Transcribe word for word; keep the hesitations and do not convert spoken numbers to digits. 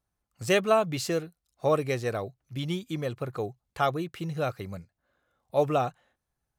जेब्ला बिसोर हर गेजेराव बिनि इमेलफोरखौ थाबै फिन होआखैमोन, अब्ला